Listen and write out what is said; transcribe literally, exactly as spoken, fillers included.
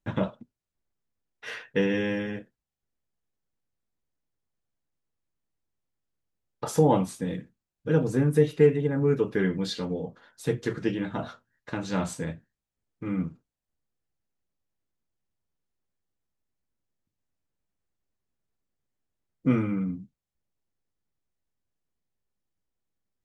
えー、あ、そうなんですね。でも全然否定的なムードっていうよりむしろもう積極的な感じなんですね。うん。うん。